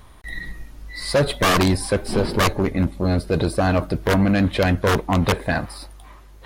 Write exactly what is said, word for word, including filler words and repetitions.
Such bodies' success likely influenced the design of the permanent giant boat on defense.